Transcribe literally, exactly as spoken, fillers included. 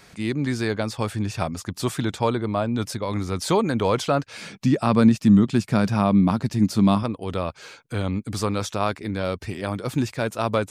geben, die sie ja ganz häufig nicht haben. Es gibt so viele tolle gemeinnützige Organisationen in Deutschland, die aber nicht die Möglichkeit haben, Marketing zu machen oder ähm, besonders stark in der P R- und Öffentlichkeitsarbeit